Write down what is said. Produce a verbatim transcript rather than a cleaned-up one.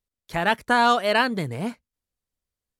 キャラクターを選んでね。